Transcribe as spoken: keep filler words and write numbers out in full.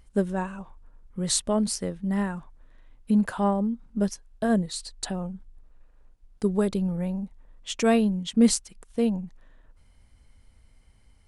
the vow, responsive now, in calm but earnest tone. The wedding ring, strange, mystic thing,